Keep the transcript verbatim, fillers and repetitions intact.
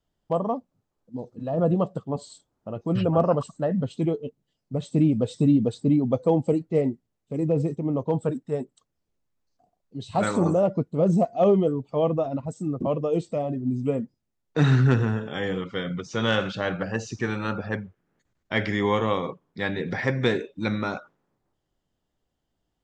مره م- اللعيبه دي ما بتخلصش. انا كل مره بشوف لعيب بشتري، بشتريه بشتريه بشتريه وبكون فريق تاني. الفريق ده زهقت منه اكون فريق تاني. مش حاسس فاهم ان انا قصدي. كنت بزهق قوي من الحوار ده. انا حاسس ان الحوار ده قشطه يعني بالنسبه لي. ايوه انا فاهم، بس انا مش عارف، بحس كده ان انا بحب اجري ورا، يعني بحب لما